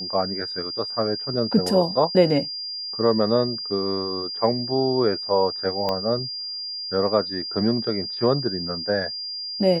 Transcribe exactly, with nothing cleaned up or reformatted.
거 아니겠어요? 그죠? 사회 그쵸. 초년생으로서. 네네. 그러면은 그 정부에서 제공하는 여러 가지 금융적인 지원들이 있는데 네.